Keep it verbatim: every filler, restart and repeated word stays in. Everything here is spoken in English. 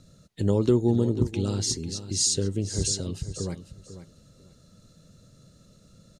An older woman with glasses is serving herself a rug.